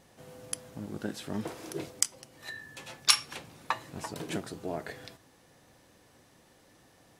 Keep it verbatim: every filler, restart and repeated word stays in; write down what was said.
I wonder what that's from. That's uh, chunks of block.